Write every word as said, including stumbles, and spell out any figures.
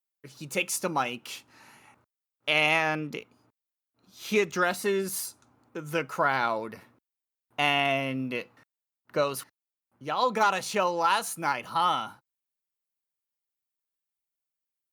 he takes the mic, and he addresses the crowd, and goes, "Y'all got a show last night, huh?"